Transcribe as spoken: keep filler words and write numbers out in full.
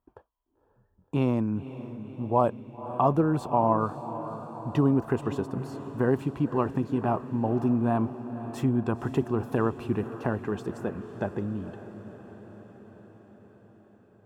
in what others are doing with CRISPR systems. Very few people are thinking about molding them to the particular therapeutic characteristics that, that they need.